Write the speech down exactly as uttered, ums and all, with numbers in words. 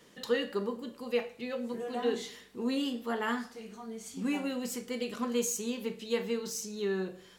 Truc, beaucoup de couvertures, beaucoup de... Oui, voilà. C'était les grandes lessives. Oui, oui, oui, c'était les grandes lessives. Et puis il y avait aussi euh,